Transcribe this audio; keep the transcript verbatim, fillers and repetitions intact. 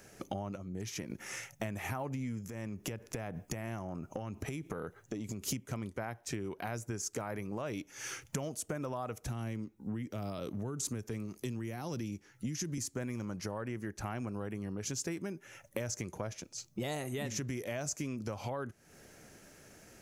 on a mission. And how do you then get that down on paper that you can keep coming back to as this guiding light? Don't spend a lot of time re, uh, wordsmithing. In reality, you should be spending the majority of your time when writing your mission statement asking questions. Yeah, yeah. You should be asking the hard